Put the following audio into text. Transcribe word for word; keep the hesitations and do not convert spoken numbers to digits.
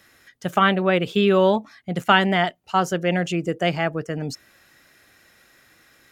to find a way to heal and to find that positive energy that they have within themselves.